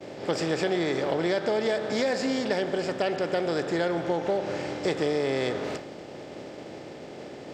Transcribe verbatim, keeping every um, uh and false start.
Conciliación obligatoria, y allí las empresas están tratando de estirar un poco este,